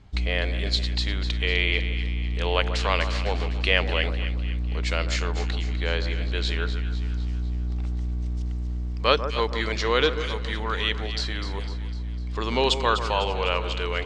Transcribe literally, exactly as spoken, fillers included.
can institute a electronic form of gambling, which I'm sure will keep you guys even busier. But hope you enjoyed it. Hope you were able to, for the most part, follow what I was doing.